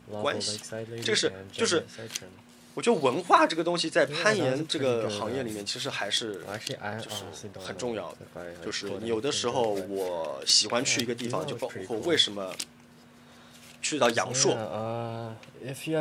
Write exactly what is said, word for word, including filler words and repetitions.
关系。这是就是，我觉得文化这个东西在攀岩这个行业里面，其实还是就是很重要的。就是有的时候我喜欢去一个地方，就包括为什么去到阳朔。